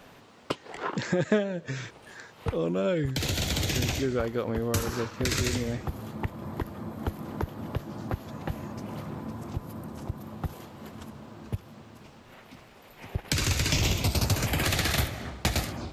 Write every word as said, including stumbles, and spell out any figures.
Oh no! The guy got me where I was going to kill you anyway.